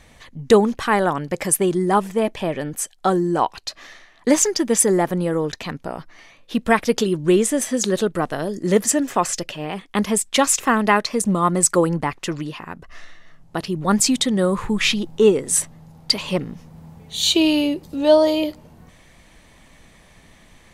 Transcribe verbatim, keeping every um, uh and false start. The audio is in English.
Don't pile on because they love their parents a lot. Listen to this eleven-year-old Kemper. He practically raises his little brother, lives in foster care, and has just found out his mom is going back to rehab. But he wants you to know who she is to him. She really...